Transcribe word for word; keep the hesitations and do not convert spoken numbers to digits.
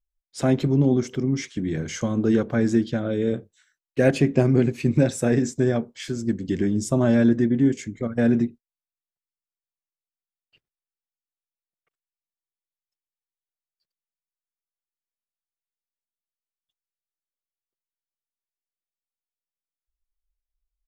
Sanki bunu oluşturmuş gibi ya. Şu anda yapay zekaya gerçekten böyle filmler sayesinde yapmışız gibi geliyor. İnsan hayal edebiliyor çünkü hayal edip